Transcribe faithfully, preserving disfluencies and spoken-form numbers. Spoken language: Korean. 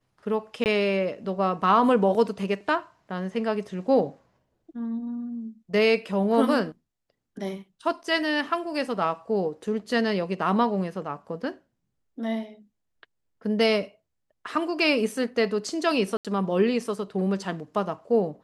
그렇게 너가 마음을 먹어도 되겠다라는 생각이 들고, 음, 내 그럼, 경험은 네, 첫째는 한국에서 나왔고, 둘째는 여기 남아공에서 나왔거든? 네, 근데 한국에 있을 때도 친정이 있었지만 멀리 있어서 도움을 잘 못 받았고,